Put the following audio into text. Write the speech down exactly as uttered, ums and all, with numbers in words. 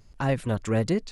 I've not read it.